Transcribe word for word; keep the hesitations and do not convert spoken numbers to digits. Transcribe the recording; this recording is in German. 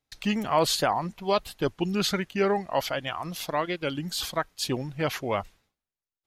Das ging aus der Antwort der Bundesregierung auf eine Anfrage der Linksfraktion hervor.